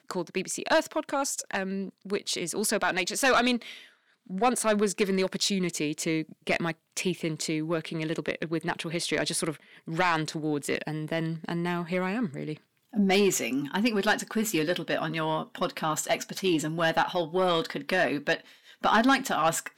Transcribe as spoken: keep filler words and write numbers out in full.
called the B B C Earth podcast, um, which is also about nature. So, I mean, once I was given the opportunity to get my teeth into working a little bit with natural history, I just sort of ran towards it, and then and now here I am, really. Amazing. I think we'd like to quiz you a little bit on your podcast expertise and where that whole world could go. But but I'd like to ask,